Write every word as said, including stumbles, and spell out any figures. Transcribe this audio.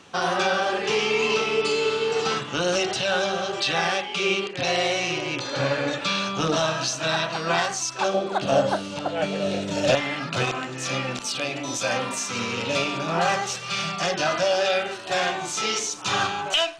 Little Jackie Paper loves that rascal Puff and brings him strings and sealing wax and other fancy stuff.